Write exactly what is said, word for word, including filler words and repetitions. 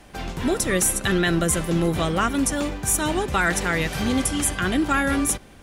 Motorists and members of the Morville, Laventille, Sarwell, Barataria communities and environs